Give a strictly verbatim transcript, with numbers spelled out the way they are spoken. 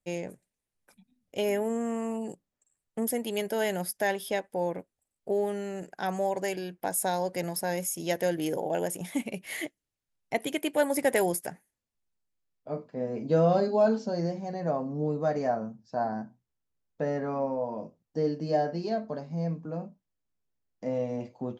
eh, eh, un, un sentimiento de nostalgia por un amor del pasado que no sabes si ya te olvidó o algo así. ¿A ti qué tipo de música te gusta? Ok, yo igual soy de género muy variado, o sea, pero del día a día, por ejemplo, eh, escucho